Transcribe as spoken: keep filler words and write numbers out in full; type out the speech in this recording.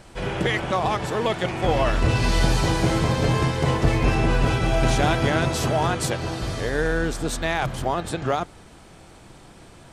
Pick the Hawks are looking for. Shotgun Swanson. There's the snap. Swanson dropped.